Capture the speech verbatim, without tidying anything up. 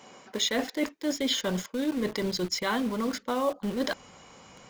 beschäftigte sich schon früh mit dem sozialen Wohnungsbau und mit